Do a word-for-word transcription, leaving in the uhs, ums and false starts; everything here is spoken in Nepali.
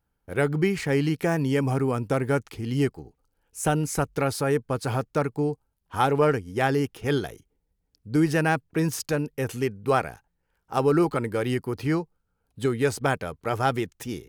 रग्बी शैलीका नियमहरूअन्तर्गत खेलिएको सन् सत्र सय पचहत्तरको हार्वर्ड याले खेललाई दुईजना प्रिन्सटन एथ्लिटद्वारा अवलोकन गरिएको थियो जो यसबाट प्रभावित थिए।